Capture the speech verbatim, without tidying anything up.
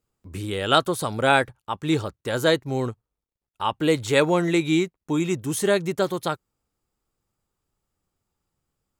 भियेला तो सम्राट आपली हत्या जायत म्हूण. आपलें जेवण लेगीत पयलीं दुसऱ्याक दिता तो चाखूंक.